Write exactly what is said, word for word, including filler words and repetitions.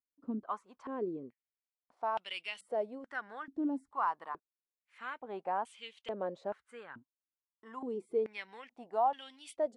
kommt aus Italien. Fabregas aiuta molto la squadra. Fabregas hilft der Mannschaft sehr. Lui segna molti gol ogni stagione.